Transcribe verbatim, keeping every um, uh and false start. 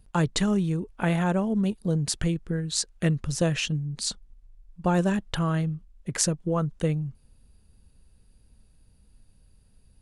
I tell you, I had all Maitland's papers and possessions by that time, except one thing.